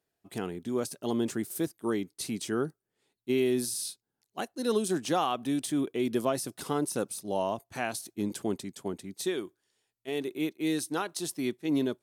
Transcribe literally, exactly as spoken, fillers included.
County Due West Elementary fifth grade teacher is likely to lose her job due to a divisive concepts law passed in twenty twenty-two. And it is not just the opinion of